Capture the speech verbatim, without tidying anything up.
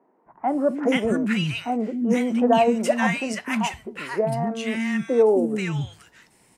And repeating, and, repeating. and in and today's, in today's action-packed jam, jam build. build.